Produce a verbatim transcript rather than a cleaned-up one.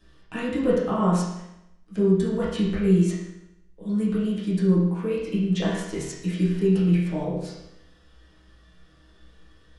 I do but ask, though do what you please. Only believe you do a great injustice if you think me false.